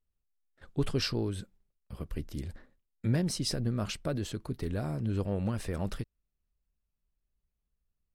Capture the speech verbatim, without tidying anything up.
Autre chose, reprit-il, même si ça ne marche pas de ce côté-là, nous aurons au moins fait entrer